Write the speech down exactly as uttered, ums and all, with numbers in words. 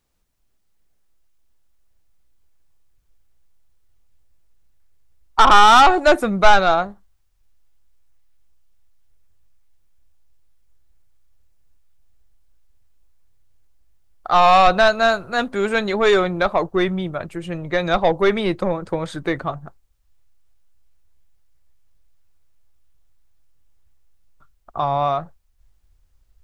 啊，那怎么办呢？哦，那那那，比如说你会有你的好闺蜜嘛？就是你跟你的好闺蜜同同时对抗她。哦，